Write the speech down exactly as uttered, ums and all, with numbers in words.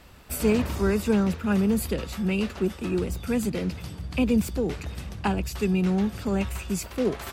Set for Israel's Prime Minister to meet with the U S President. And in sport, Alex de Minaur collects his fourth